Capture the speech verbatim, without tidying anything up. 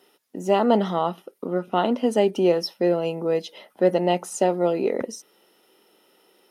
Zamenhof refined his ideas for the language for the next several years.